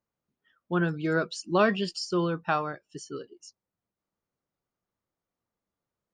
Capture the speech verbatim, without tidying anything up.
one of Europe's largest solar power facilities.